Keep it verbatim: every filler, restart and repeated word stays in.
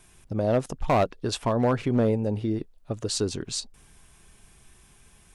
The man of the pot is far more humane than he of the scissors.